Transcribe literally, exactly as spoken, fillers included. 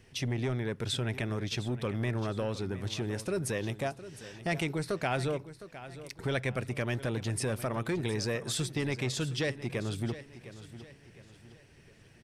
dieci milioni le persone che hanno ricevuto almeno una dose del vaccino di AstraZeneca, e anche in questo caso quella che è praticamente l'agenzia del farmaco inglese sostiene che i soggetti che hanno sviluppato